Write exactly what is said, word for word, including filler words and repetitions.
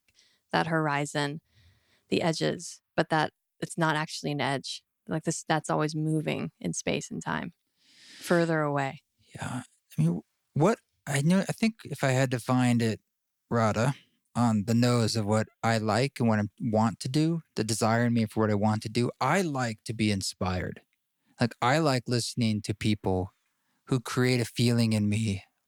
that horizon, the edges, but that it's not actually an edge. Like this, that's always moving in space and time, further away. Yeah. I mean, what I know, I think if I had to find it, Radha, on the nose of what I like and what I want to do, the desire in me for what I want to do, I like to be inspired. Like I like listening to people who create a feeling in me